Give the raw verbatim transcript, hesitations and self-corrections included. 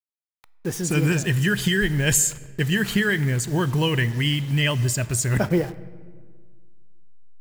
This is so this, if you're hearing this, if you're hearing this, we're gloating. We nailed this episode. Oh, yeah.